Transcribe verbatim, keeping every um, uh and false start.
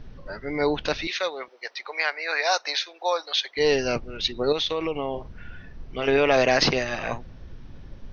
A mí me gusta FIFA, pues, porque estoy con mis amigos y, ah, te hizo un gol, no sé qué, da, pero si juego solo no, no le veo la gracia a